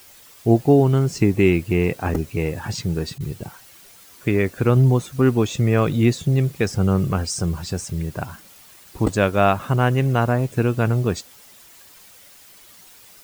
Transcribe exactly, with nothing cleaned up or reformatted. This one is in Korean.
오고 오는 세대에게 알게 하신 것입니다. 그의 그런 모습을 보시며 예수님께서는 말씀하셨습니다. 부자가 하나님 나라에 들어가는 것이